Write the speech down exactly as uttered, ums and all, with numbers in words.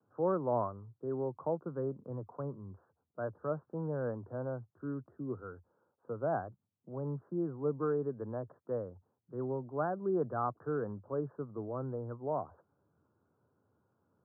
Before long, they will cultivate an acquaintance by thrusting their antenna through to her, so that, when she is liberated the next day, they will gladly adopt her in place of the one they have lost.